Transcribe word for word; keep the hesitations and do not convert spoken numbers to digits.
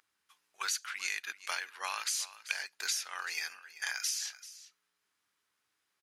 was created by Ross Bagdasarian S.